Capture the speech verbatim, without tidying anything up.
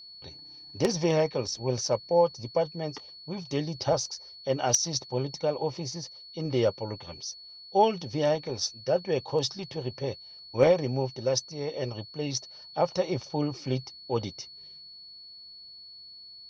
These vehicles will support departments with daily tasks and assist political offices in their programs. Old vehicles that were costly to repair were removed last year and replaced after a full fleet audit.